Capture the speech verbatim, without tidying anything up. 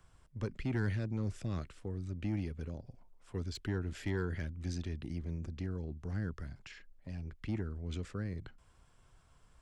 But Peter had no thought for the beauty of it all, for the spirit of fear had visited even the dear old briar patch, and Peter was afraid.